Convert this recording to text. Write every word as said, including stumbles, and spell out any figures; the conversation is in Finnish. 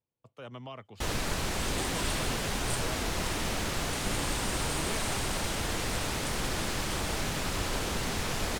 Ottajamme Markus.